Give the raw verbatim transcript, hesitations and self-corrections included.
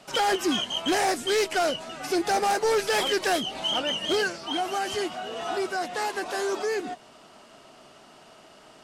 Le frică! Suntem mai mulți decât ei! Eu vă zic, libertate, te iubim!